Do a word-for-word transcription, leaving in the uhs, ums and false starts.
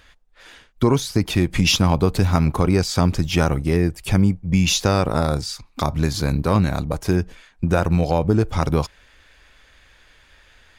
درسته که پیشنهادات همکاری از سمت جراید کمی بیشتر از قبل زندانه، البته در مقابل پرداخت